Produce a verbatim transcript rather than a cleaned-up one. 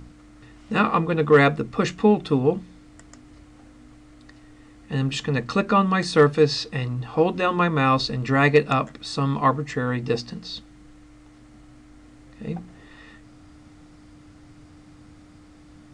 Now I'm going to grab the push-pull tool, and I'm just going to click on my surface and hold down my mouse and drag it up some arbitrary distance. Okay.